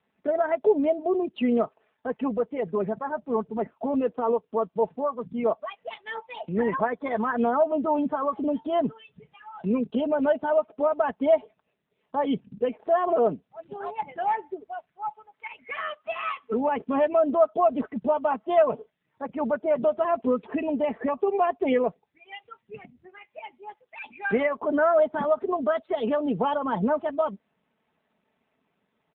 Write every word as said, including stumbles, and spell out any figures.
Então ela vai comendo bonitinho, ó. Aqui o batedor já tava pronto, mas como ele falou que pode pôr fogo aqui, ó. Vai queimar o feijão. Não vai queimar, não, o amendoim falou que não queima. Não queima, nós falou que pode bater. Aí, tá estralando. O amendoim é doido, pôr fogo no feijão, Pedro. Uai, mas ele mandou pôr, disse que pode bater, ó. Aqui o batedor tava pronto, se não der certo, eu mato ele, ó. Pedro, Pedro, você vai perder esse feijão. Perco não, ele falou que não bate feijão nem vara mais não, que é bobo.